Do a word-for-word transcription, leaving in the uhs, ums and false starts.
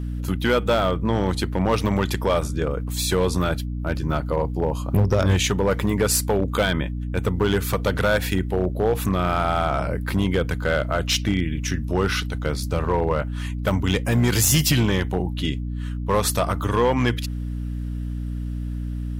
У тебя, да, ну, типа, можно мультикласс сделать. Все знать одинаково плохо. Ну да. У меня еще была книга с пауками. Это были фотографии пауков на... Книга такая а четыре или чуть больше, такая здоровая. Там были омерзительные пауки. Просто огромный...